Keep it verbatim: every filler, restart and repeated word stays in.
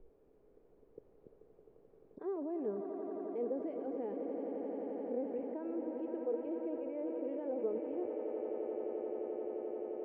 Ah, bueno. Entonces, o sea, refrescame un poquito, ¿por qué es que él quería destruir a los vampiros?